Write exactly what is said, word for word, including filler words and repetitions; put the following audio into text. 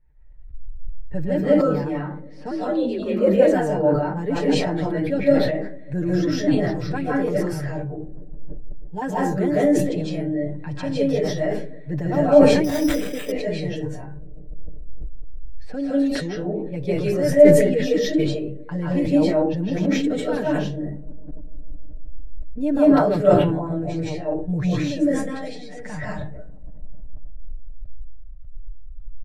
Pewnego dnia Sonia i wielka załoga, Marysia, Tomek i Piotrek wyruszyli na poszukiwanie tego skarbu. Las był gęsty i ciemny, a cienie drzew wydawało się tańczyć świetle księżyca. Sonik czuł, jak jego serce bije szybciej, ale wiedział, że musi być odważny. Nie ma odwrotu, on myślał, musimy znaleźć skarb.